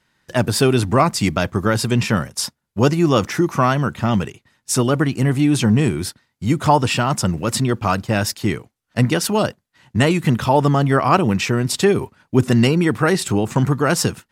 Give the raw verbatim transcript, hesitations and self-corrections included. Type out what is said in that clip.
Episode is brought to you by Progressive Insurance. Whether you love true crime or comedy, celebrity interviews or news, you call the shots on what's in your podcast queue. And guess what? Now you can call them on your auto insurance too with the Name Your Price tool from Progressive.